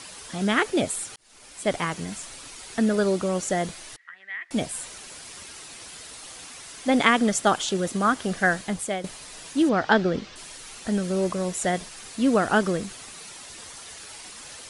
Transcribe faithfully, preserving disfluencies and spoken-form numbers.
"I'm Agnes," said Agnes, and the little girl said, "I'm Agnes." Then Agnes thought she was mocking her and said, "You are ugly," and the little girl said, "You are ugly."